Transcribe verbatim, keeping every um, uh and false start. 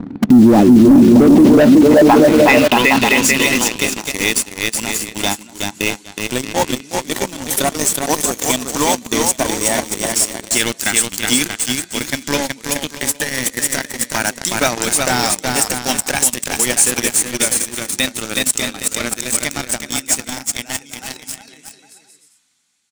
igual. Dos figuras que es una figura de Playmobil. Déjenme mostrarles otro ejemplo de esta idea que les quiero transmitir. Por ejemplo, este, esta comparativa o esta, este contraste que voy a hacer de figuras dentro del esquema. Fuera del esquema también se da en